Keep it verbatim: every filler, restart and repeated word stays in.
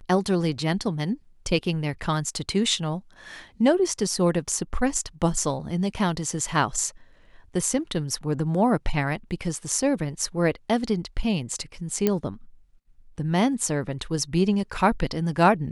Elderly gentlemen, taking their constitutional, noticed a sort of suppressed bustle in the Countess's house. The symptoms were the more apparent because the servants were at evident pains to conceal them. The manservant was beating a carpet in the garden,